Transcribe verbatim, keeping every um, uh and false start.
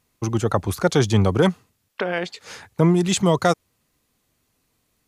Gucio Kapustka, cześć, dzień dobry. Cześć. No, mieliśmy okazję